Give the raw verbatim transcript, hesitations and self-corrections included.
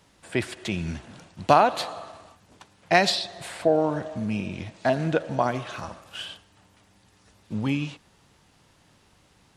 fifteen. But as for me and my house, we